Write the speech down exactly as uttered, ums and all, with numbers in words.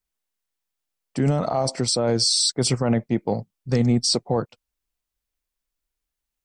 Do not ostracize schizophrenic people; they need support.